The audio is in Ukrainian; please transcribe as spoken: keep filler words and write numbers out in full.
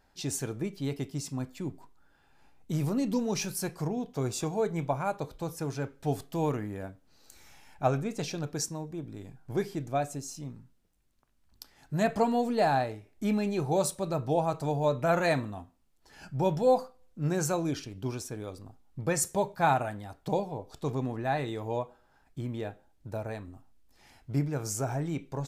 чи сердиті, як якийсь матюк. І вони думають, що це круто, і сьогодні багато хто це вже повторює. Але дивіться, що написано у Біблії. Вихід двадцять сім. «Не промовляй імені Господа Бога твого даремно, бо Бог не залишить, дуже серйозно, без покарання того, хто вимовляє його ім'я даремно». Біблія взагалі просто